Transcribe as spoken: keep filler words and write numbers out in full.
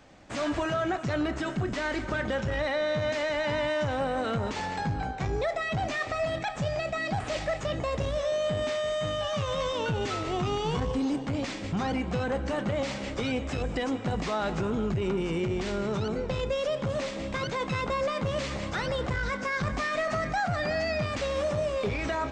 సొంపులోన కన్ను చూపు జారి పడ్డదే కన్ను దాడి నాపలేక చిన్నదాని సిగ్గు చెడ్డదే వదిలితే మరి దొరకదే ఈ చోటెంత బాగుంది బెదిరితే కథ కదలదే అని తాహ తాహ తరుముతూ ఉన్నది